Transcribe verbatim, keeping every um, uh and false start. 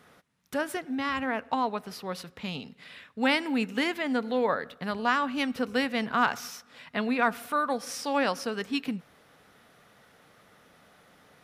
Doesn't matter at all what the source of pain. When we live in the Lord and allow him to live in us, and we are fertile soil so that he can